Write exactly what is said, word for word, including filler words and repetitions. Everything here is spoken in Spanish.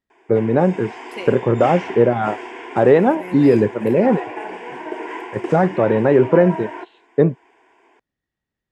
predominantes. ¿Te Sí, recordás? Era Arena y el F M L N. Exacto, Arena y el Frente. En-